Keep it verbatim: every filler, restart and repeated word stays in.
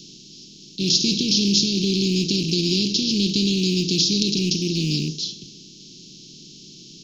Institutions sono delimitate dagli atti, ma tenen limitació de transbordament.